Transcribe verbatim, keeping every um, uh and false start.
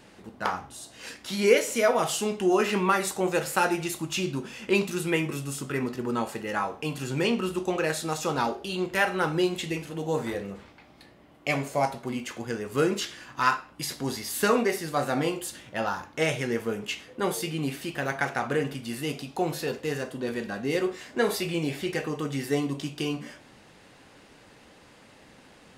Deputados, que esse é o assunto hoje mais conversado e discutido entre os membros do Supremo Tribunal Federal, entre os membros do Congresso Nacional e internamente dentro do governo. É um fato político relevante, a exposição desses vazamentos, ela é relevante. Não significa dar carta branca e dizer que com certeza tudo é verdadeiro, não significa que eu estou dizendo que quem